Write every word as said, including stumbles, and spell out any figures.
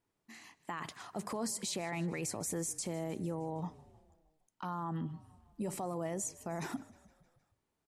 that. Of course, sharing resources to your um, your followers for